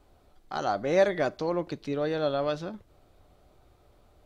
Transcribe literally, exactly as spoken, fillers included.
A la verga, todo lo que tiró ahí a la lava esa.